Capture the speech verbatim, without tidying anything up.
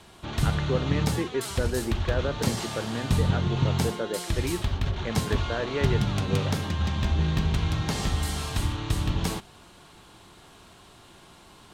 Actualmente está dedicada principalmente a su faceta de actriz, empresaria y animadora.